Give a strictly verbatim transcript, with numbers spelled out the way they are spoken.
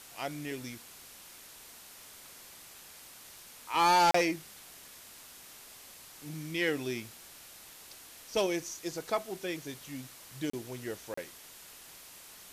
I nearly... I nearly... So it's it's a couple things that you do when you're afraid.